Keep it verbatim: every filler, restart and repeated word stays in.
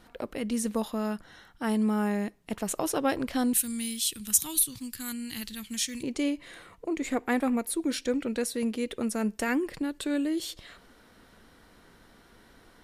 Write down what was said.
ob er diese Woche einmal etwas ausarbeiten kann für mich und was raussuchen kann. Er hätte doch eine schöne Idee und ich habe einfach mal zugestimmt und deswegen geht unser Dank natürlich